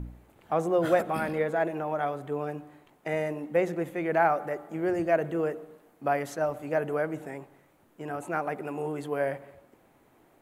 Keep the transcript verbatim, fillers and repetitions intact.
I was a little wet behind the ears. I didn't know what I was doing, and basically figured out that you really got to do it by yourself. You got to do everything. You know, it's not like in the movies where